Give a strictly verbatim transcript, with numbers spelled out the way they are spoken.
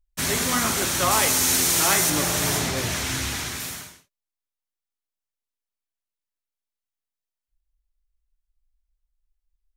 Take one off the side. Side looks really good.